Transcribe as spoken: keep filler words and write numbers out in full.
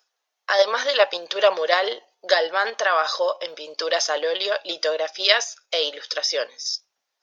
Además de la pintura mural, Galván trabajó en pinturas al óleo, litografías e ilustraciones.